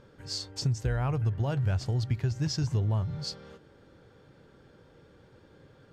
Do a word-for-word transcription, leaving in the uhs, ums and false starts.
since they're out of the blood vessels because this is the lungs.